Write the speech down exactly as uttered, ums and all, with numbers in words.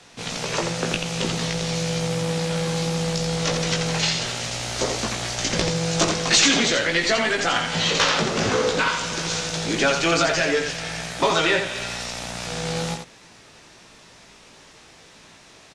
Excuse me, sir. Can you tell me the time? Now, you just do as I tell you. Both of you.